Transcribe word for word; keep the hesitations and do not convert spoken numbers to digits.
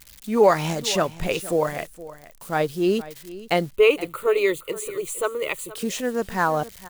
"Your head shall pay for it," cried he, and bade the courtiers instantly summon the executioner to the palace.